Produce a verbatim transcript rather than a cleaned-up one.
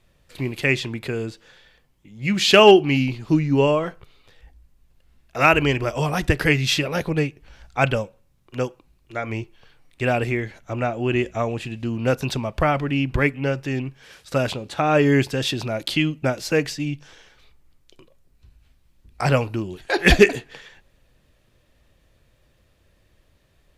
communication, because you showed me who you are. A lot of men be like, oh, I like that crazy shit. I like when they, I don't. Nope, not me. Get out of here. I'm not with it. I don't want you to do nothing to my property, break nothing, slash no tires. That shit's not cute, not sexy. I don't do it.